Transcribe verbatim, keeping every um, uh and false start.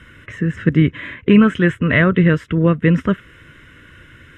Fordi Enhedslisten er jo det her store venstre